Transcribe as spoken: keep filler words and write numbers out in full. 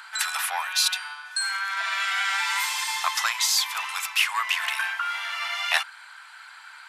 through the forest. A place filled with pure beauty